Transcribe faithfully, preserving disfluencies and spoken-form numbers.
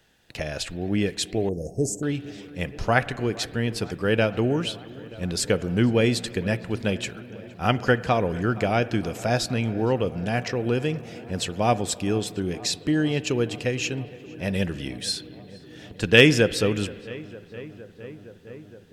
Cast, where we explore the history and practical experience of the great outdoors and discover new ways to connect with nature. I'm Craig Cottle, your guide through the fascinating world of natural living and survival skills through experiential education and interviews. Today's episode is